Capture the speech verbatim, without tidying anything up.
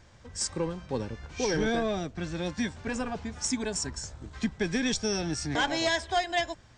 Скромен подарък. Що? Презерватив? Презерватив, сигурен секс. Ти педели ще да не си не. Абе, аз той им рекох.